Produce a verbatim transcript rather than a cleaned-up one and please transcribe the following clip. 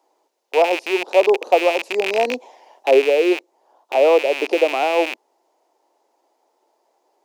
واحد فيهم خده خد واحد فيهم يعني هيبقى ايه، هيقعد قد كده معاهم